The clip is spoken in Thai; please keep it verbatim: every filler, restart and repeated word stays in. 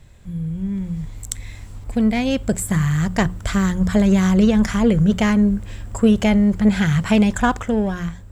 คุณได้ปรึกษากับทางภรรยาหรือยังคะหรือมีการคุยกันปัญหาภายในครอบครัว